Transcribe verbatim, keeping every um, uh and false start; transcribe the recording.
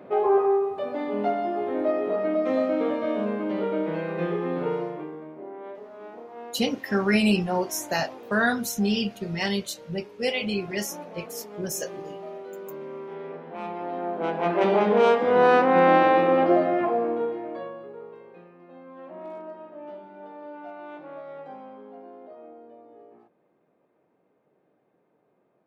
Chincarini notes that firms need to manage liquidity risk explicitly.